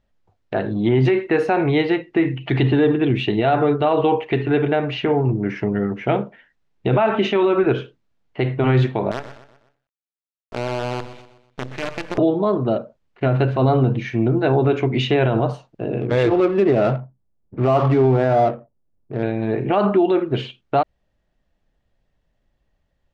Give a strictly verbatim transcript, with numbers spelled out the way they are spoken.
Yani yiyecek desem yiyecek de tüketilebilir bir şey. Ya böyle daha zor tüketilebilen bir şey olduğunu düşünüyorum şu an. Ya belki şey olabilir. Teknolojik olarak. Ee, Kıyafet olmaz da kıyafet falan da düşündüm de o da çok işe yaramaz. Ee, şey Evet. olabilir ya. Radyo veya e, radyo olabilir.